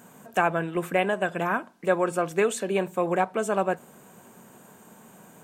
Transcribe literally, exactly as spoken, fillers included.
acceptaven l'ofrena de gra, llavors els déus serien favorables a la batalla.